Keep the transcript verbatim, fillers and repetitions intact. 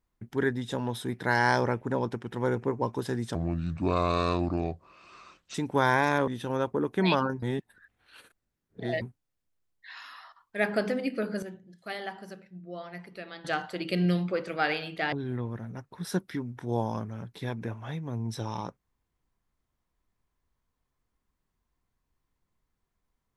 Eppure diciamo sui tre euro, alcune volte puoi trovare pure qualcosa dicia Siamo di due euro. cinque euro diciamo da quello che Sì. mangi. Eh. E Raccontami di qualcosa qual è la cosa più buona che tu hai mangiato lì, che non puoi trovare in Italia? Allora, la cosa più buona che abbia mai mangia